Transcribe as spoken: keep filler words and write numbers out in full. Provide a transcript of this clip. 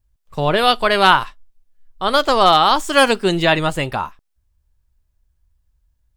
これはこれは。あなたはアスラルくんじゃありませんか。